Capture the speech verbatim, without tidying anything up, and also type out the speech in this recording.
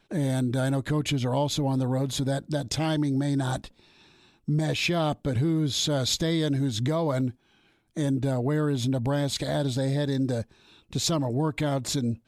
And I know coaches are also on the road, so that, that timing may not mesh up. But who's uh, staying, who's going, and uh, where is Nebraska at as they head into to summer workouts? And